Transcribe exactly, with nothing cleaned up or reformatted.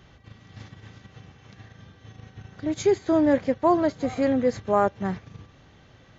включи сумерки полностью фильм бесплатно